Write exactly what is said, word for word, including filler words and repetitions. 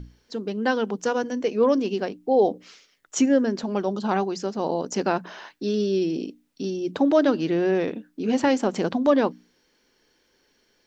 좀 맥락을 못 잡았는데 이런 얘기가 있고 지금은 정말 너무 잘하고 있어서 제가 이, 이 통번역 일을 이 회사에서 제가 통번역